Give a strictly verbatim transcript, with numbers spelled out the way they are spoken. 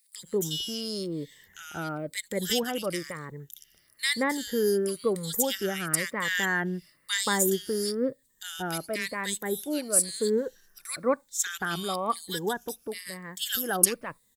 กลุ่มที่เอ่อเป็นผู้ให้บริการนั่นคือกลุ่มผู้เสียหายจากการไปซื้อเอ่อเป็นการไปกู้เงินซื้อรถสามล้อหรือว่าตุ๊กๆนะคะที่เรารู้จัก